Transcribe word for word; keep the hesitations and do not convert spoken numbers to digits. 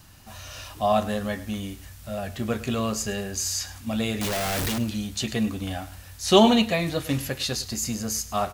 or there might be uh, tuberculosis, malaria, dengue, chikungunya. So many kinds of infectious diseases are